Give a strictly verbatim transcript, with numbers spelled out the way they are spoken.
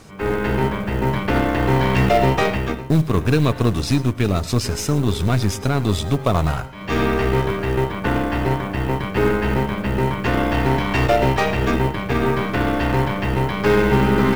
Um programa produzido pela Associação dos Magistrados do Paraná.